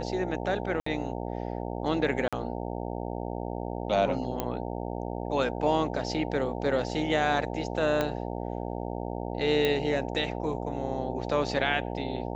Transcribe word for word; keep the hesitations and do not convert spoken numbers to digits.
así de metal, pero bien underground. Claro. Como, o de punk, así, pero, pero así ya artistas eh, gigantescos como Gustavo Cerati,